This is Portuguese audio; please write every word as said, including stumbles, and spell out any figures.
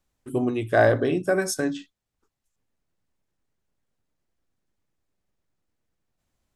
Comunicar é bem interessante.